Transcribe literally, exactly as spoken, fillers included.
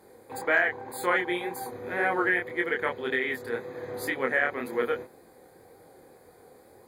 It's back. Soybeans, eh, we're going to have to give it a couple of days to see what happens with it.